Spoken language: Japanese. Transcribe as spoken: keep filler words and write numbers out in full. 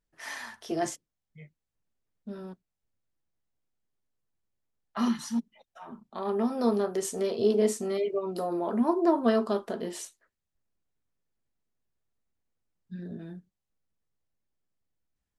気がしますね。うん。あ、そうですか。あ、ロンドンなんですね。いいですね、ロンドンも。ロンドンも良かったです。うん。